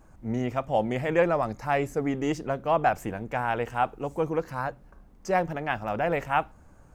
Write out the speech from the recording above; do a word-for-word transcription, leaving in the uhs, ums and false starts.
มีครับผมมีให้เลือกระหว่างไทยสวีดิชแล้วก็แบบศรีลังกาเลยครับรบกวนคุณลูกค้าแจ้งพนักงานของเราได้เลยครับ